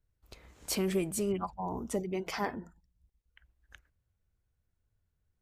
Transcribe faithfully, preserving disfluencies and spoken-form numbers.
潜水镜，然后在那边看。